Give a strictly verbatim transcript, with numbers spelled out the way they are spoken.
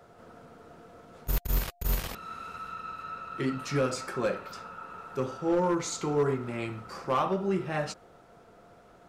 It just clicked. The horror story name probably has